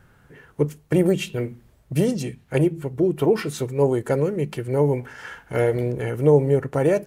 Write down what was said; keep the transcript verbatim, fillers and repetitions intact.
вот в привычном виде они будут рушиться в новой экономике, в новом, в новом миропорядке.